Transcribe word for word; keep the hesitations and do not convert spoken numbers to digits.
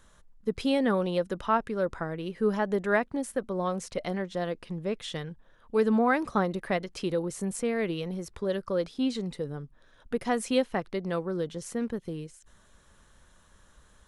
The Piagnoni of the Popular Party, who had the directness that belongs to energetic conviction, were the more inclined to credit Tito with sincerity in his political adhesion to them, because he affected no religious sympathies.